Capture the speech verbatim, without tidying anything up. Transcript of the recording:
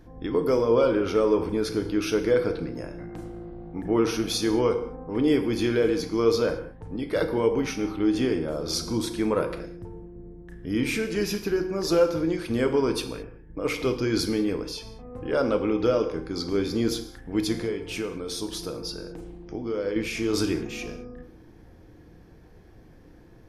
Его голова лежала в нескольких шагах от меня. Больше всего в ней выделялись глаза, не как у обычных людей, а сгустки мрака. Еще десять лет назад в них не было тьмы, но что-то изменилось. Я наблюдал, как из глазниц вытекает черная субстанция. Пугающее зрелище.